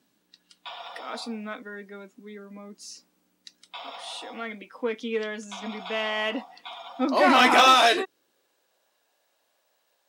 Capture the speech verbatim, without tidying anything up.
Gosh, I'm not very good with Wii remotes. Oh shit, I'm not gonna be quick either. This is gonna be bad. Oh, oh my god!